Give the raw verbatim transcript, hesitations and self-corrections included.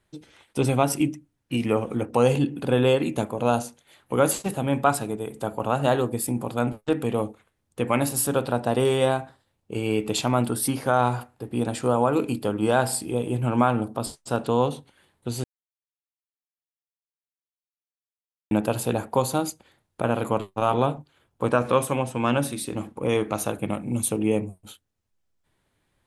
Entonces vas y, y lo- los podés releer y te acordás. Porque a veces también pasa que te, te acordás de algo que es importante, pero te pones a hacer otra tarea, eh, te llaman tus hijas, te piden ayuda o algo y te olvidás. Y, y es normal, nos pasa a todos. Entonces, anotarse las cosas para recordarlas. Pues ta, todos somos humanos y se nos puede pasar que no nos olvidemos.